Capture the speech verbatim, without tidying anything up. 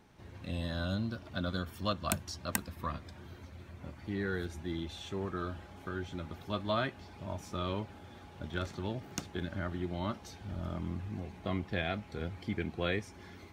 and another floodlight up at the front. Up here is the shorter version of the floodlight, also adjustable, spin it however you want, um, little thumb tab to keep in place.